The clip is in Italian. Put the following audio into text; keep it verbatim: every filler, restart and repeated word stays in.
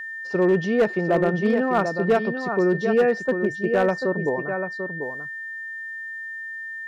astrologia fin da bambino, ha studiato psicologia e statistica alla Sorbona.